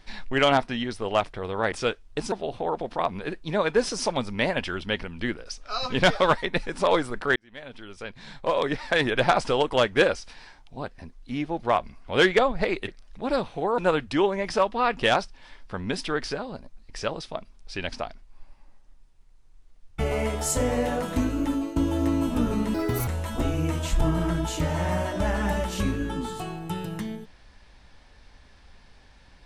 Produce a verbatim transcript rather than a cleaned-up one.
we don't have to use the left or the right. So it's a horrible, horrible problem. It, you know, this is someone's manager is making them do this. Oh, you know, yeah. right? It's always the crazy manager that's saying, oh, yeah, it has to look like this. What an evil problem. Well, there you go. Hey, it, what a horror. Another Dueling Excel podcast from Mister Excel, and Excel is fun. See you next time. Excel Gurus, which one shall I choose?